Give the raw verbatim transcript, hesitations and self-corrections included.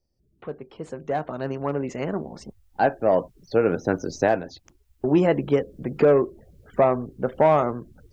put the kiss of death on any one of these animals. I felt sort of a sense of sadness. We had to get the goat from the farm